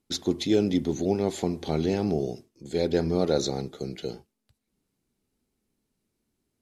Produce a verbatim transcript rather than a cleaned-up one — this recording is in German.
Diskutieren die Bewohner von Palermo, wer der Mörder sein könnte.